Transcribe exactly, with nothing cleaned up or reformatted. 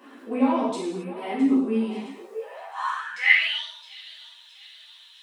We all do in the end, but we